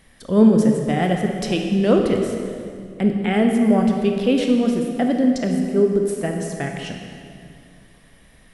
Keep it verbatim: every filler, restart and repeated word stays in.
It's almost as bad as a take notice, and Anne's mortification was as evident as Gilbert's satisfaction.